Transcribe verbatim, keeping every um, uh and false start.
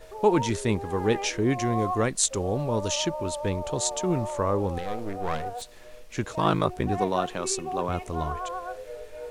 What would you think of a wretch who, during a great storm, while the ship was being tossed to and fro on the angry waves, should climb up into the lighthouse and blow out the light?